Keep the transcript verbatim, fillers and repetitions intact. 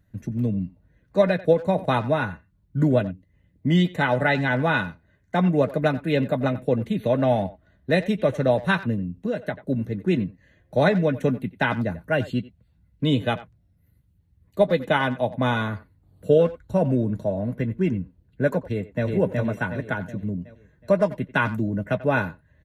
ชุมนุมก็ได้โพสต์ข้อความว่าด่วนมีข่าวรายงานว่าตำรวจกำลังเตรียมกำลังพลที่สน.และที่ตชด.ภาคหนึ่งเพื่อจับกุมเพนกวินขอให้มวลชนติดตามอย่างใกล้ชิดนี่ครับก็เป็นการออกมาโพสต์ข้อมูลของเพนกวินแล้วก็เพจแนวร่วมธรรมศาสตร์และการชุมนุมก็ต้องติดตามดูนะครับว่า